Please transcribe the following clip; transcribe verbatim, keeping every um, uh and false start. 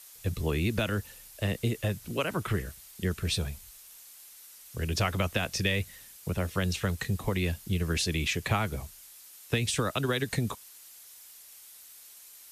employee, better uh, at whatever career you're pursuing. We're going to talk about that today with our friends from Concordia University, Chicago. Thanks to our underwriter, Concordia.